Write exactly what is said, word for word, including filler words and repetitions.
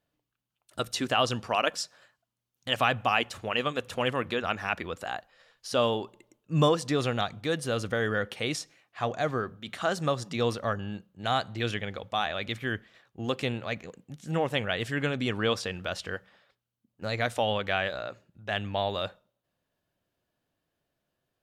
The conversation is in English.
of two thousand products. And if I buy twenty of them, if twenty of them are good, I'm happy with that. So most deals are not good. So that was a very rare case. However, because most deals are n- not deals you're going to go buy, like if you're looking, like it's a normal thing, right? If you're going to be a real estate investor, like I follow a guy, uh, Ben Malla.